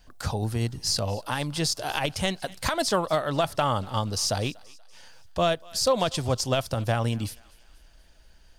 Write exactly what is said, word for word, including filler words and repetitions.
COVID. So I'm just, I tend, comments are, are left on on the site, but so much of what's left on Valley Indy